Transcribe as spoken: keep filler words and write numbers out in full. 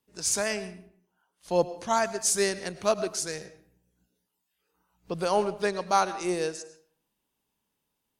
the same for private sin and public sin. But the only thing about it is